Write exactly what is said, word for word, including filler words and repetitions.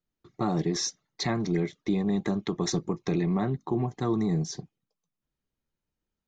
Padres, Chandler tiene tanto pasaporte alemán como estadounidense.